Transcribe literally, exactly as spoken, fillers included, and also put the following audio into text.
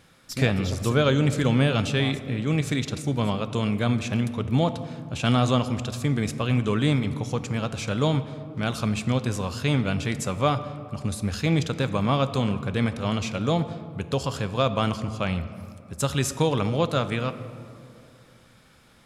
כן, אז דובר היוניפיל אומר, אנשי יוניפיל השתתפו במרתון גם בשנים קודמות. השנה הזו אנחנו משתתפים במספרים גדולים עם כוחות שמירת השלום, מעל חמש מאות אזרחים ואנשי צבא. אנחנו שמחים להשתתף במרתון ולקדם את רעיון השלום בתוך החברה בה אנחנו חיים. וצריך לזכור, למרות האווירה